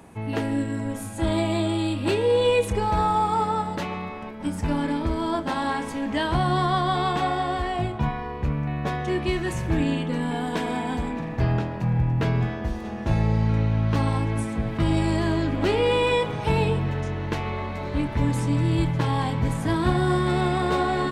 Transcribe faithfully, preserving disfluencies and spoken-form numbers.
You say he's gone, he's got of us who died to give us freedom. Hearts filled with hate, we crucified the sun.